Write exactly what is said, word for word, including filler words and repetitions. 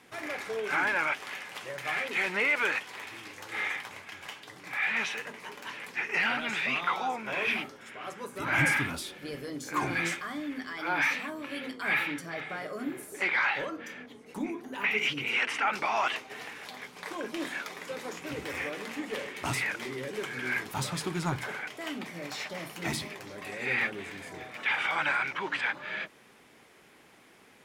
Nein, aber der Nebel, der ist irgendwie komisch. Wie meinst du das? Wir wünschen Ihnen allen einen schaurigen Aufenthalt bei uns. Egal. Und guten Appetit. Ich gehe jetzt an Bord. So, gut. Dann verschwinde ich jetzt meine Küche. Was? Was hast du gesagt? Danke, Steffen. Essie. Da vorne am Bug, da,